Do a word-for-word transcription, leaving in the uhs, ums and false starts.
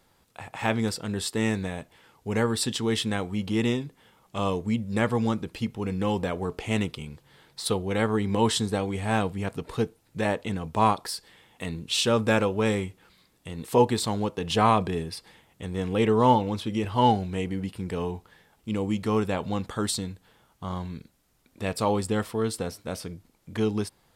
having us understand that whatever situation that we get in, uh, we never want the people to know that we're panicking. So whatever emotions that we have, we have to put that in a box and shove that away and focus on what the job is. And then later on, once we get home, maybe we can go, you know, we go to that one person um, that's always there for us. That's that's a good list.